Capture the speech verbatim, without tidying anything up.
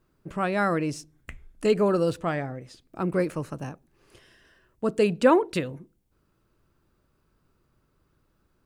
priorities, they go to those priorities. I'm grateful for that. What they don't do